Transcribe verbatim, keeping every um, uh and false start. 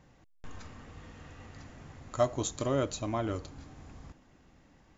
как устроят самолет